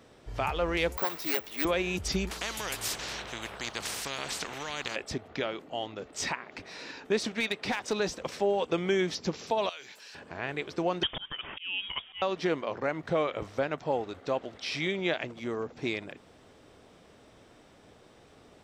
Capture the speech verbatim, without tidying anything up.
Valeria Conti of U A E Team Emirates, who would be the first rider to go on the tack. This would be the catalyst for the moves to follow, and it was the one Belgium, Remco Evenepoel, the double junior and European